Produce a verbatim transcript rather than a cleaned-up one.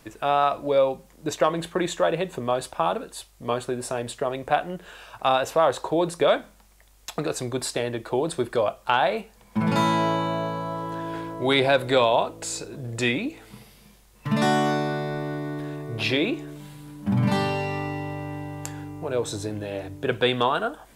Uh, well, the strumming's pretty straight ahead for most part of it. It's mostly the same strumming pattern. Uh, as far as chords go, we've got some good standard chords. We've got A, we have got D, G, what else is in there? Bit of B minor,